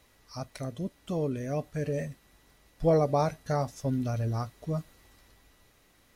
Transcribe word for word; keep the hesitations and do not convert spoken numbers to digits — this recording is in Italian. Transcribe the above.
Ha tradotto le opere "Può la barca affondare l'acqua?